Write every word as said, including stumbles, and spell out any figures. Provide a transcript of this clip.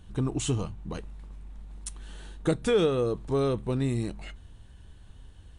kena usaha. Baik. Kata apa, apa ni